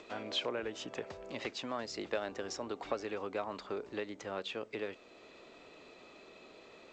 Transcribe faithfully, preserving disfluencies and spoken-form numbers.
sur la laïcité. Effectivement, et c'est hyper intéressant de croiser les regards entre la littérature et la